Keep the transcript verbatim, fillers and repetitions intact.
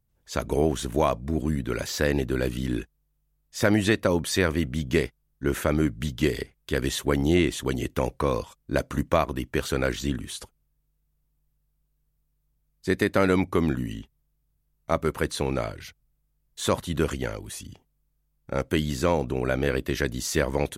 sa grosse voix bourrue de la scène et de la ville, s'amusait à observer Biguet, le fameux Biguet, qui avait soigné et soignait encore la plupart des personnages illustres. C'était un homme comme lui, à peu près de son âge, sorti de rien aussi. Un paysan dont la mère était jadis servante